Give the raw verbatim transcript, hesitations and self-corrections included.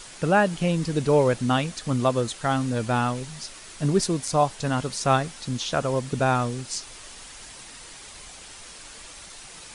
The lad came to the door at night, when lovers crowned their vows, and whistled soft and out of sight, in shadow of the boughs.